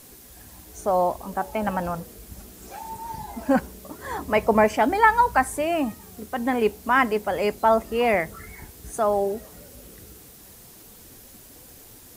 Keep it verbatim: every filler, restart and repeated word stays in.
So, ang karte naman nun. May commercial. May langaw kasi. Lipad ng lipad. Ipal-ipal here. So,